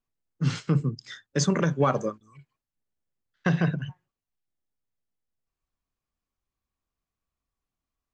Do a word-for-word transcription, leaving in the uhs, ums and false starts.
Es un resguardo, ¿no?